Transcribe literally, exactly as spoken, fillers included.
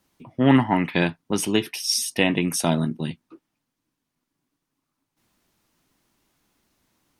Horn honker was left standing silently.